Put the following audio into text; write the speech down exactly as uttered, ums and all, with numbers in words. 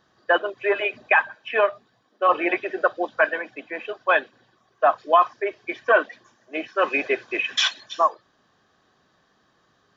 doesn't really capture the realities in the post-pandemic situation, well, the workplace itself needs a redefinition. Now,